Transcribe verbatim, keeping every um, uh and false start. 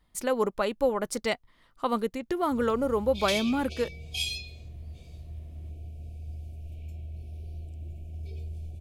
கிளாஸ்ல ஒரு பைப்ப உடைச்சிட்டேன். அவங்க திட்டுவாங்களோன்னு ரொம்ப பயமா இருக்கு.